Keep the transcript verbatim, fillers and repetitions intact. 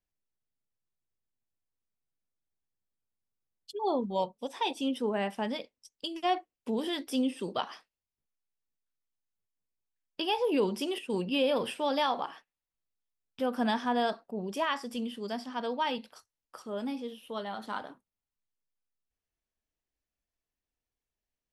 这个我不太清楚哎，反正应该不是金属吧？应该是有金属也有塑料吧？就可能它的骨架是金属，但是它的外壳壳那些是塑料啥的。